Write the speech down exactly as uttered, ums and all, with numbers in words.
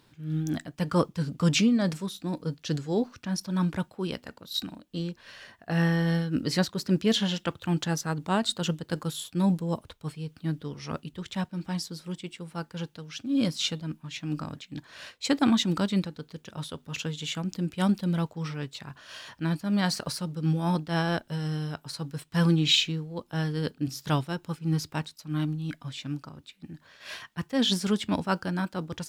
tego, tych godziny dwu snu, czy dwóch często nam brakuje tego snu. I w związku z tym pierwsza rzecz, o którą trzeba zadbać, to żeby tego snu było odpowiednio dużo. I tu chciałabym Państwu zwrócić uwagę, że to już nie jest siedem osiem godzin. siedem osiem godzin to dotyczy osób po sześćdziesiątym piątym roku życia. Natomiast osoby młode, osoby w pełni sił, zdrowe powinny spać co najmniej osiem godzin. A też zwróćmy uwagę na to, bo czasami